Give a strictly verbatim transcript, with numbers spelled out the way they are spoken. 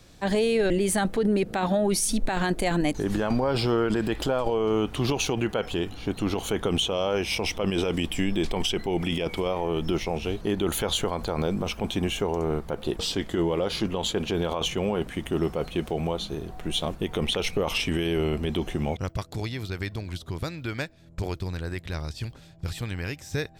Les impôts de mes parents aussi par Internet. Eh bien moi je les déclare euh, toujours sur du papier. J'ai toujours fait comme ça et je ne change pas mes habitudes et tant que c'est pas obligatoire euh, de changer et de le faire sur Internet, ben, je continue sur euh, papier. C'est que voilà, je suis de l'ancienne génération et puis que le papier pour moi c'est plus simple et comme ça je peux archiver euh, mes documents. Par courrier vous avez donc jusqu'au vingt-deux mai pour retourner la déclaration. Version numérique c'est